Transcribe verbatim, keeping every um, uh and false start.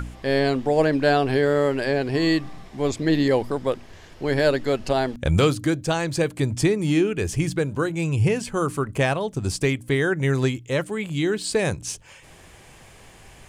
and brought him down here, and, and he was mediocre, but we had a good time. And those good times have continued as he's been bringing his Hereford cattle to the state fair nearly every year since.